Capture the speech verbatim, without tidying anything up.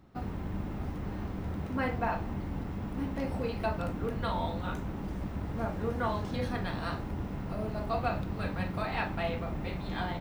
มันแบบมันไปคุยกับแบบรุ่นน้องอะแบบรุ่นน้องที่คณะเออแล้วก็แบบเหมือนมันก็แอบไปแบบไปมีอะไร